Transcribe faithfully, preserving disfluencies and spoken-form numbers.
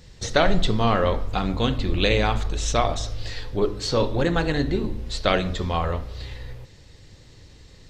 Starting tomorrow, I'm going to lay off the sauce. So what am I going to do starting tomorrow?